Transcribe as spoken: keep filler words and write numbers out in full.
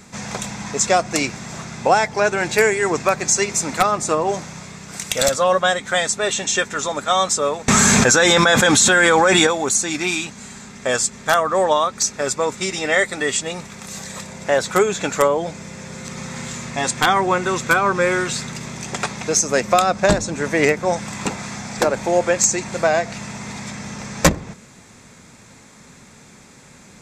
It's got the black leather interior with bucket seats and console. It has automatic transmission shifters on the console. Has A M F M stereo radio with C D. Has power door locks. Has both heating and air conditioning. Has cruise control. Has power windows, power mirrors. This is a five passenger vehicle. It's got a full bench seat in the back.